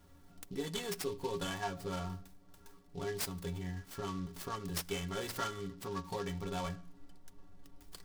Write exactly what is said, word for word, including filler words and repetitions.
The idea is still cool that I have uh, learned something here from from this game, or at least from from recording. Put it that way.